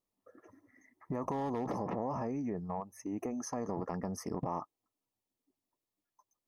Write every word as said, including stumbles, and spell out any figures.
有個老婆婆喺元朗紫荊西路等緊小巴